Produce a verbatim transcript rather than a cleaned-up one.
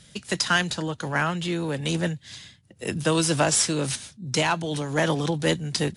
take the time to look around you, and even those of us who have dabbled or read a little bit into